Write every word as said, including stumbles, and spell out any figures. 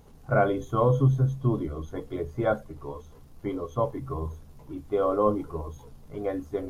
Realizó sus estudios eclesiásticos, filosóficos y teológicos en el Seminario